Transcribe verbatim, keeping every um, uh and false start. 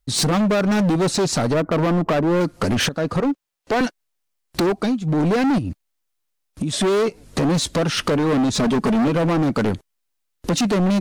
શ્રમવારના દિવસે સાજા કરવાનું કાર્ય કરી શકાય ખરું, પણ તેઓ કંઈ જ બોલ્યા નહીં. ઈસુએ તેને સ્પર્શ કર્યો અને સાજો કરીને રવાના કર્યો. પછી તેમણે